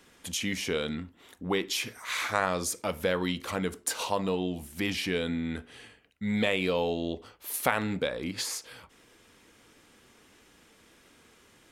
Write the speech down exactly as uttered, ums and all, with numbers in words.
institution which has a very kind of tunnel vision male fan base.